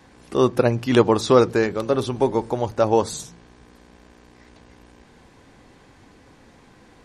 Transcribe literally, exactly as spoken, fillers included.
Todo tranquilo, por suerte. Contanos un poco cómo estás vos.